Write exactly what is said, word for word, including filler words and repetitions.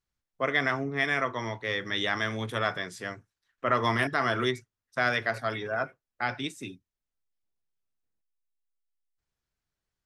porque no es un género como que me llame mucho la atención. Pero coméntame, Luis, o sea, de casualidad, a ti sí.